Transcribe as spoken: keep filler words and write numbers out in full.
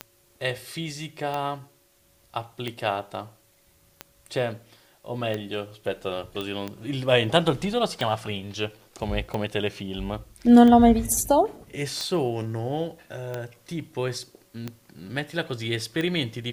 è fisica applicata. Cioè, o meglio, aspetta, così non... il, vai, intanto il titolo si chiama Fringe, come, come telefilm. Non l'ho mai visto. E sono, eh, tipo, es- mettila così, esperimenti di